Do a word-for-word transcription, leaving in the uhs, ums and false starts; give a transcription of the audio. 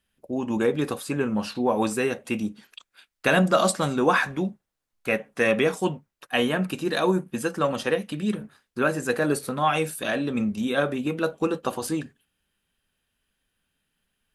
كود وجايب لي تفصيل المشروع وازاي ابتدي. الكلام ده اصلا لوحده كانت بياخد ايام كتير قوي، بالذات لو مشاريع كبيره. دلوقتي الذكاء الاصطناعي في اقل من دقيقه بيجيب لك كل التفاصيل.